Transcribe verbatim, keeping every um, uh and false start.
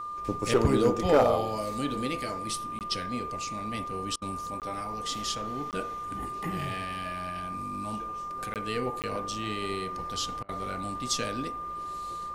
non possiamo e poi dopo noi domenica abbiamo visto, cioè il mio personalmente ho visto un Fontana-Audax in salute, eh, non credevo che oggi potesse perdere Monticelli,